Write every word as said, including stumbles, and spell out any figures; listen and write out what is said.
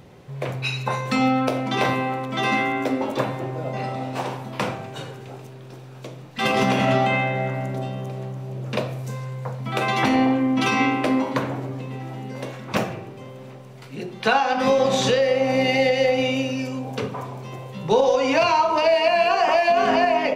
Esta noche voy a ver